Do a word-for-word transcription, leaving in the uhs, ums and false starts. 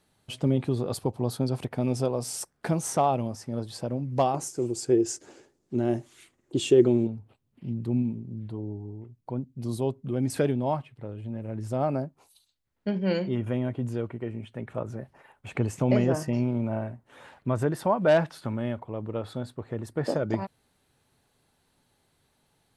acho também que os, as populações africanas, elas cansaram, assim, elas disseram, basta vocês, né, que chegam do, do, dos outros, do hemisfério norte, para generalizar, né, uhum. e venham aqui dizer o que, que a gente tem que fazer. Acho que eles estão meio Exato. assim, né, mas eles são abertos também a colaborações, porque eles percebem